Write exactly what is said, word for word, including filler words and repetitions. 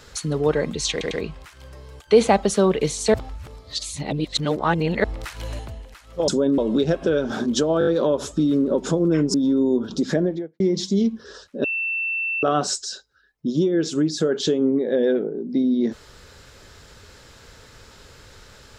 in the water industry. This episode is certain. When we had the joy of being opponents, you defended your PhD. Uh, last years researching uh, the